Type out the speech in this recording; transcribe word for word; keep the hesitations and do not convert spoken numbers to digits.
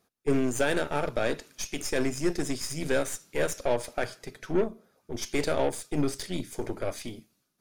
In seiner Arbeit spezialisierte sich Sievers erst auf Architektur und später auf Industriefotografie.